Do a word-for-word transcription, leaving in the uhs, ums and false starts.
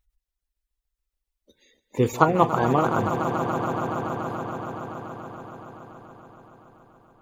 Wir fangen noch einmal an.